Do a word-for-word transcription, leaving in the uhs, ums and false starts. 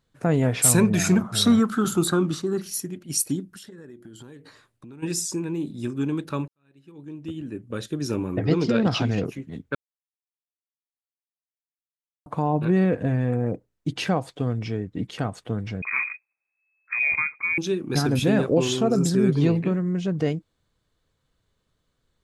Sen yaşamım ya. düşünüp bir şey Hani yapıyorsun. Sen bir şeyler hissedip isteyip bir şeyler yapıyorsun. Hayır. Bundan önce sizin hani yıl dönümü tam tarihi o gün değildi. Başka bir zamandı değil evet mi? Daha ya iki üç hani iki bak abi e, iki hafta önceydi. iki hafta önce. önce mesela bir Yani şey ve o yapmamanızın sırada bizim sebebi yıl neydi? dönümümüze denk